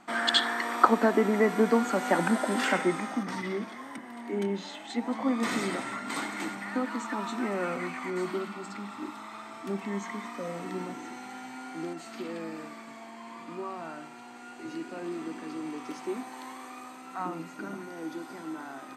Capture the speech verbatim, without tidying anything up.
Quand t'as des lunettes dedans, ça sert beaucoup, ça fait beaucoup bouger. Et j'ai pas trop aimé celui-là. Toi, qu'est-ce qu'on dit euh, avec le Oculus Rift, l'Oculus Rift euh, le Max? Donc, euh, moi, j'ai pas eu l'occasion de le tester. Ah oui, comme euh, Joker m'a